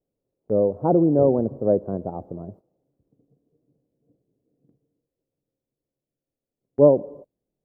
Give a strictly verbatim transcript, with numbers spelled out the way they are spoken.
So how do we know when it's the right time to optimize? Well,